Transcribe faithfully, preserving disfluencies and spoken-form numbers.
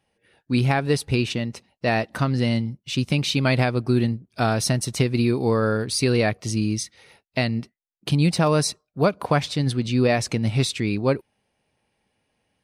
We have this patient that comes in, she thinks she might have a gluten uh, sensitivity or celiac disease. And can you tell us what questions would you ask in the history? What